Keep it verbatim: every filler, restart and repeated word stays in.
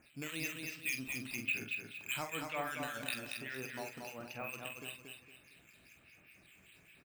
millions of students and teachers, Howard Gardner and a theory of multiple intelligence.